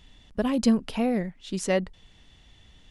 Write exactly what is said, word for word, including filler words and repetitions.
"But I don't care," she said.